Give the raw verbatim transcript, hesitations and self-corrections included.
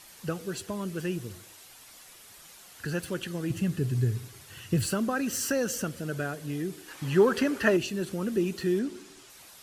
Don't respond with evil, because that's what you're going to be tempted to do. If somebody says something about you, your temptation is going to be to